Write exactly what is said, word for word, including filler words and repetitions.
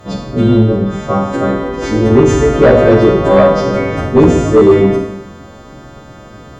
E, e nem sei que atrás de roça, nem sei.